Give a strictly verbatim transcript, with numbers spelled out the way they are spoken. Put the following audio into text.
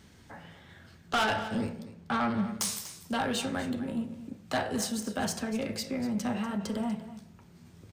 But um, that just reminded me that this was the best Target experience I've had today.